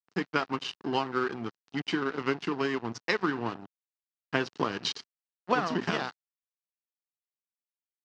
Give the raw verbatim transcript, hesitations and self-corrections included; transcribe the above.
take that much longer in the future eventually once everyone has pledged. Well, we yeah.